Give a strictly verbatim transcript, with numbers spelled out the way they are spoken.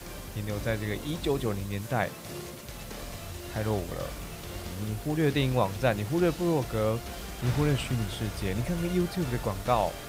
停留在这个一九九零年代，太落伍了。你忽略电影网站，你忽略部落格，你忽略虚拟世界，你看看 YouTube 的广告，